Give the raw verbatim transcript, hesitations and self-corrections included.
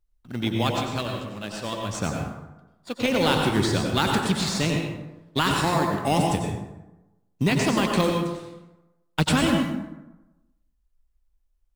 I'm gonna be watching television when I saw it myself. It's okay to laugh at yourself. Laughter keeps you sane. Laugh hard and often. Next on my coat, I try to